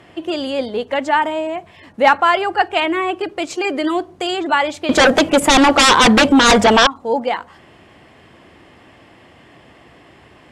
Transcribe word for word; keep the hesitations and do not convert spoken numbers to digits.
के लिए लेकर जा रहे हैं। व्यापारियों का कहना है कि पिछले दिनों तेज बारिश के चलते किसानों का अधिक माल जमा हो गया।